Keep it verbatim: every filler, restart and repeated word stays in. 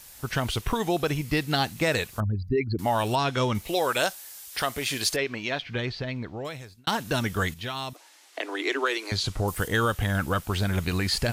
for Trump's approval, but he did not get it. From his digs at Mar-a-Lago in Florida, Trump issued a statement yesterday saying that Roy has not done a great job and reiterating his support for heir apparent Representative Elise Stefanik.